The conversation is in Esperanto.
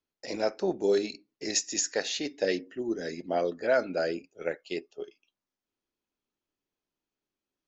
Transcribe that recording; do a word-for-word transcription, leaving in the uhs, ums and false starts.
En la tuboj estis kaŝitaj pluraj malgrandaj raketoj.